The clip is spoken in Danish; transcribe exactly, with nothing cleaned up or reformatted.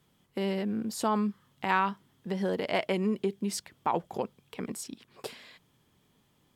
øh, som er, hvad hedder det, af anden etnisk baggrund, kan man sige.